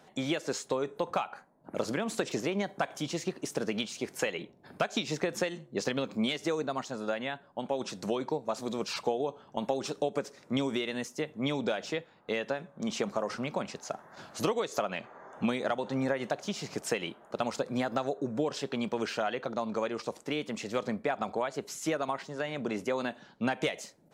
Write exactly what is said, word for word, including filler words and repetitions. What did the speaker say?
И если стоит, то как? Разберем с точки зрения тактических и стратегических целей. Тактическая цель: если ребенок не сделает домашнее задание, он получит двойку, вас выйдут в школу, он получит опыт неуверенности, неудачи, и это ничем хорошим не кончится. С другой стороны, мы работаем не ради тактических целей, потому что ни одного уборщика не повышали, когда он говорил, что в третьем, четвертом, пятом классе все домашние задания были сделаны на пять.